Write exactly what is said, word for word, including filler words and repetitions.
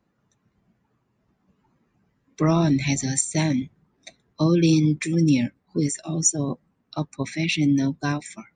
Brown has a son, Olin Junior, who is also a professional golfer.